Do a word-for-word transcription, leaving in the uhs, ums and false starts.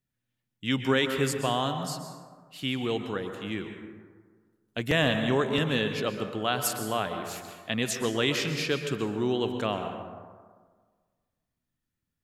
You break his bonds, he will break you. Again, your image of the blessed life and its relationship to the rule of God.